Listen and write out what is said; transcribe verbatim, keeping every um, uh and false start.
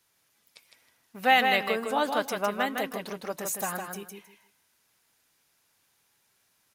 Venne coinvolto attivamente contro i protestanti.